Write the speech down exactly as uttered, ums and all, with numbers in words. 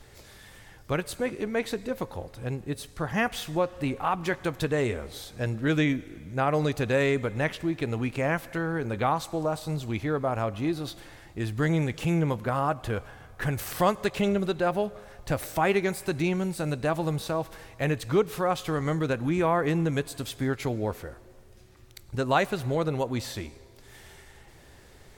But it's make, it makes it difficult, and it's perhaps what the object of today is. And really, not only today, but next week and the week after, in the gospel lessons, we hear about how Jesus is bringing the kingdom of God to confront the kingdom of the devil, to fight against the demons and the devil himself. And it's good for us to remember that we are in the midst of spiritual warfare, that life is more than what we see.